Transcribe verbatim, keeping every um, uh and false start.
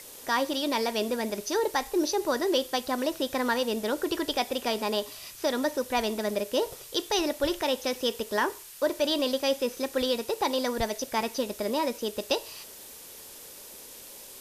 காய்கறியும் நல்லா வெந்து வந்துருச்சு. ஒரு பத்து நிமிஷம் போதும், வெயிட் வைக்காமலே சீக்கிரமாகவே வெந்துடும். குட்டி குட்டி கத்திரிக்காய் தானே, ஸோ ரொம்ப சூப்பராக வெந்து வந்திருக்கு. இப்போ இதில் புளி கரைச்சல் சேர்த்துக்கலாம். ஒரு பெரிய நெல்லிக்காய் சைஸில் புளி எடுத்து தண்ணியில் ஊற வச்சு கரைச்சி எடுத்துருந்தேன், அதை சேர்த்துட்டு